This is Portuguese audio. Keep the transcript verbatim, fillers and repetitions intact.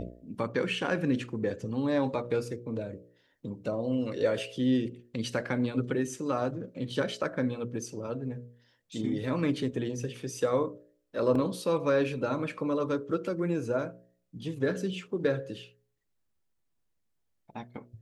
um papel chave na descoberta, não é um papel secundário. Então, eu acho que a gente está caminhando para esse lado, a gente já está caminhando para esse lado, né? E Sim. realmente a inteligência artificial, ela não só vai ajudar, mas como ela vai protagonizar diversas descobertas. Caraca,